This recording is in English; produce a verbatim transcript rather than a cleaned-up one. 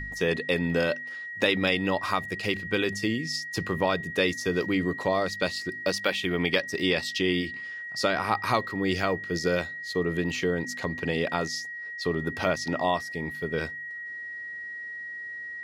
in that they may not have the capabilities to provide the data that we require, especially especially when we get to E S G. So h- how can we help as a sort of insurance company, as sort of the person asking for the